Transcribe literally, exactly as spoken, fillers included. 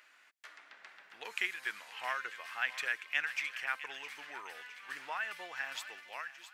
Located in the heart of the high-tech energy capital of the world, Reliable has the largest